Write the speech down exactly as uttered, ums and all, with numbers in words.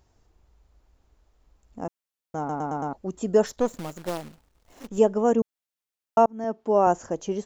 У тебя что с мозгами? Я говорю, главная Пасха через